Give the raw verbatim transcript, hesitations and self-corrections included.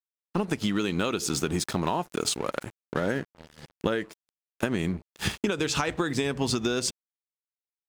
I don't think he really notices that he's coming off this way, right? Like, I mean, you know, there's hyper examples of this.